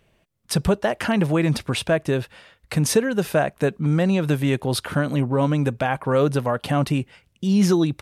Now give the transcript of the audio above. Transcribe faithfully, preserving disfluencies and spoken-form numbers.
To put that kind of weight into perspective, consider the fact that many of the vehicles currently roaming the back roads of our county easily